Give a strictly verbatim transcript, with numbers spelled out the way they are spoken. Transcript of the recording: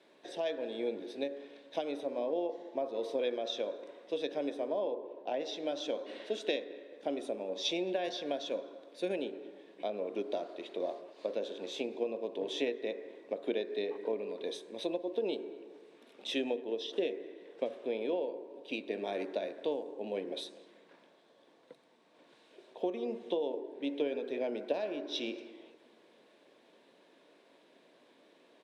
最後に言うんですね。神様をまず恐れましょう。そして神様を愛しましょう。そして神様を信頼しましょう。そういうふうにあのルターっていう人は私たちに信仰のことを教えて、まあ、くれておるのです。まあ、そのことに注目をして、まあ、福音を聞いてまいりたいと思います。コリント人への手紙第一